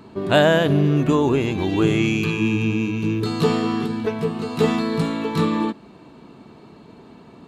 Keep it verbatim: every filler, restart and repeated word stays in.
and going away.